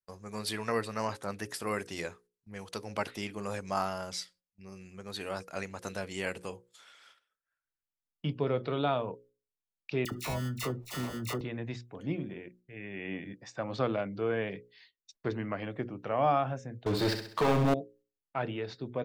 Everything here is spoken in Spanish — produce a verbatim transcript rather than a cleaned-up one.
Me considero una persona bastante extrovertida. Me gusta compartir con los demás. no- Me considero bast- alguien bastante abierto. Y por otro lado, ¿qué tanto tiempo tienes disponible? Eh, estamos hablando de, pues me imagino que tú trabajas, entonces, ¿cómo harías tú para